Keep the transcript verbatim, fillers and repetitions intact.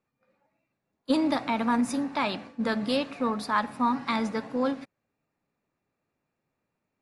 In the advancing type, the gate roads are formed as the coal fields